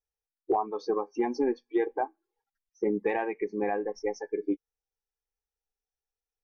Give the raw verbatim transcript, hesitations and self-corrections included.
Cuando Sebastián se despierta, se entera de que Esmeralda se ha sacrificado.